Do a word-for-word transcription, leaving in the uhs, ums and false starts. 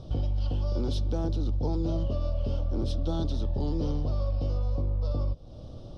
En als je daantjes op om, en als je daantjes op om.